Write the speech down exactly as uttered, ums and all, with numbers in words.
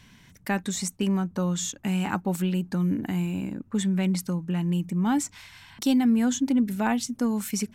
κάτω συστήματος ε, αποβλήτων ε, που συμβαίνει στον πλανήτη μας και να μειώσουν την επιβάρυνση των φυσικών